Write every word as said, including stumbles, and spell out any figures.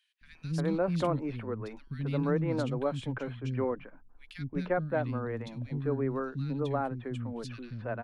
Having thus gone eastwardly to the meridian of the western coast of Georgia, we kept that meridian until we were in the latitude from which we set out.